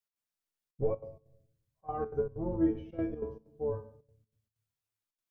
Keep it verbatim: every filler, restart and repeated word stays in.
What are the movie schedules for